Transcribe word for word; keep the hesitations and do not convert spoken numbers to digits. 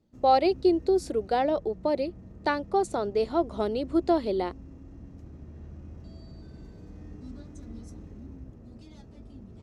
ପରେ କିନ୍ତୁ ଶୃଗାଳ ଉପରେ ତାଙ୍କ ସନ୍ଦେହ ଘନୀଭୂତ ହେଲା।